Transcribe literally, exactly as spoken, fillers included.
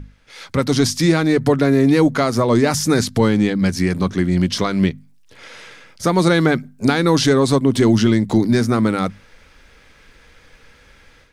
pretože stíhanie podľa nej neukázalo jasné spojenie medzi jednotlivými členmi. Samozrejme, najnovšie rozhodnutie u Žilinku neznamená